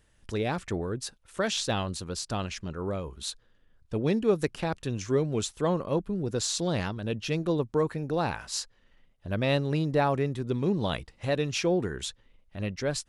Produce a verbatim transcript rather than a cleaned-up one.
Afterwards, fresh sounds of astonishment arose. The window of the captain's room was thrown open with a slam and a jingle of broken glass, and a man leaned out into the moonlight, head and shoulders, and addressed